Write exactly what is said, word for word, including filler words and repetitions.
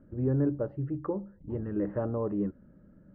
Vivió en el Pacífico y en el Lejano Oriente.